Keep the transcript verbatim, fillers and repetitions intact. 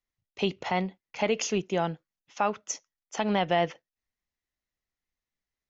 peipen, cerrig llwydion, ffawt, tangnefedd